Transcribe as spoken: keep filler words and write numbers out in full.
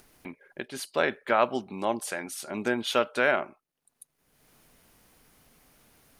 It displayed garbled nonsense and then shut down.